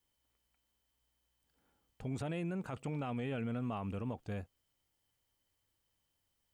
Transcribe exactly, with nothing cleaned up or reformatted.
동산에 있는 각종 나무의 열매는 마음대로 먹되